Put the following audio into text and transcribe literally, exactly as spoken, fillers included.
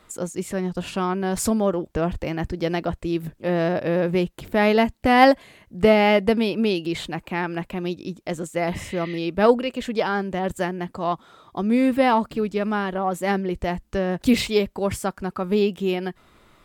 az iszonyatosan szomorú történet, ugye negatív ö, ö, végkifejlettel, de, de még, mégis nekem, nekem így, így ez az első, ami beugrik, és ugye Andersennek a, a műve, aki ugye már az említett kis jégkorszaknak a végén